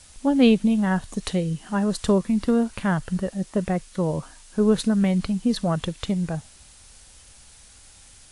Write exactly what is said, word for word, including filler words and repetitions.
One evening after tea I was talking to a carpenter at the back door, who was lamenting his want of timber.